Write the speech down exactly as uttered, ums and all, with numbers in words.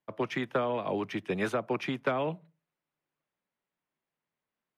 započítal a určite nezapočítal.